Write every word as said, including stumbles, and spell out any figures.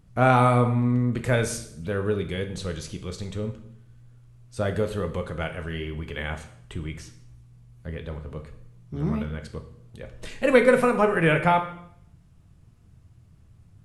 Um, because they're really good, and so I just keep listening to them. So I go through a book about every week and a half, two weeks. I get done with a book. I'm on to the next book. Yeah. Anyway, go to fun employment radio dot com.